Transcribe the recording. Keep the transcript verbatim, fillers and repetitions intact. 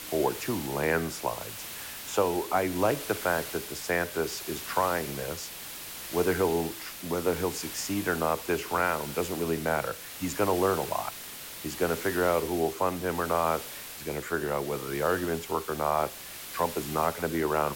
for two landslides. So I like the fact that DeSantis is trying this. Whether he'll whether he'll succeed or not this round doesn't really matter. He's going to learn a lot. He's going to figure out who will fund him or not. He's going to figure out whether the arguments work or not. Trump is not going to be around